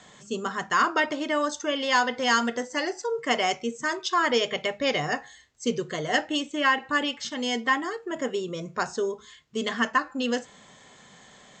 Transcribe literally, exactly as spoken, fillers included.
මහතා බටහිර ඕස්ට්‍රේලියාවට යාමට සැලසුම් කර ඇති සංචාරයකට පෙර සිදු කළ පී සී ආර් පරීක්ෂණය ධනාත්මක වීමෙන් පසු දින හතක් නිවස